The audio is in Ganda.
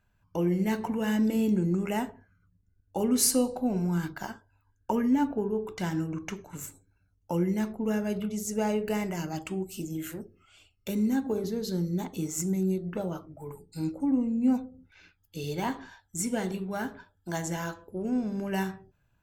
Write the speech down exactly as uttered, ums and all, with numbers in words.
olunaku lwa meenunula olusooka omwaka, olunaku olwokutaano olutukuvu, olunaku lw'abajulizi ba Uganda abatuukirivu. Ennaku ezo zonna ezimenyeddwa waggulu nkulu nnyo era zibalibwa nga za kuwummula.